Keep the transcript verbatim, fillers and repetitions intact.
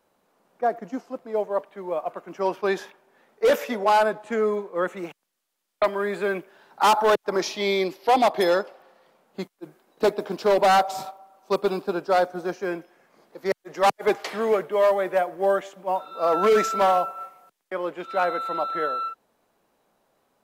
Guy, could you flip me over up to uh, upper controls, please? If he wanted to, or if he had, for some reason, operate the machine from up here, he could take the control box, flip it into the drive position. If he had to drive it through a doorway that were small, uh, really small, he'd be able to just drive it from up here.